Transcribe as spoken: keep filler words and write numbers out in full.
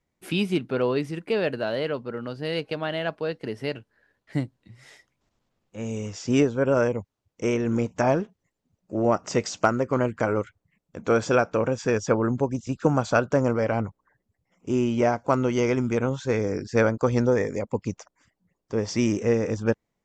Difícil, pero voy a decir que verdadero, pero no sé de qué manera puede crecer. Eh, sí, es verdadero. El metal cua- se expande con el calor. Entonces la torre se, se vuelve un poquitico más alta en el verano. Y ya cuando llegue el invierno se, se va encogiendo de, de a poquito. Entonces sí, eh, es verdad.